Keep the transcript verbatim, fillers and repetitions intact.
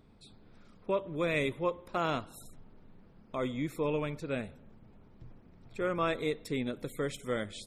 What way, what path are you following today? Jeremiah eighteen, at the first verse,